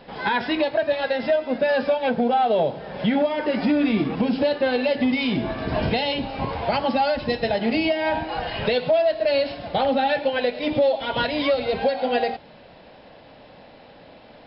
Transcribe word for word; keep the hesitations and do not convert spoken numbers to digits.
Así que presten atención que ustedes son el jurado. You are the jury. Vous êtes le jury. ¿Ok? Vamos a ver si es de la juría. Después de tres, vamos a ver con el equipo amarillo y después con el equipo...